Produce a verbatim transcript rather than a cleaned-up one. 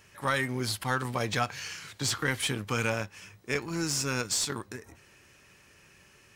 Writing was part of my job description, but uh, it was uh, sur